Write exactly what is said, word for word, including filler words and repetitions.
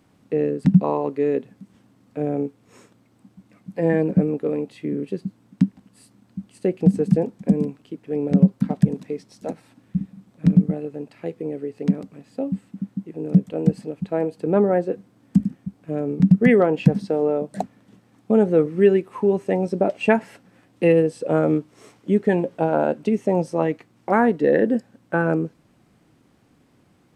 is all good. Um, and I'm going to just stay consistent and keep doing my little copy and paste stuff um, rather than typing everything out myself, even though I've done this enough times to memorize it. Um, rerun Chef Solo. One of the really cool things about Chef is um, you can uh, do things like I did. Um,